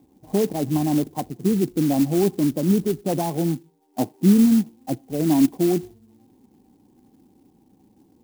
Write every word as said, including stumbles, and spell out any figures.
erfolgreich. Mein Name ist Patrick Riese, ich bin dein Host und bei mir geht es ja darum, auf Bühnen als Trainer und Coach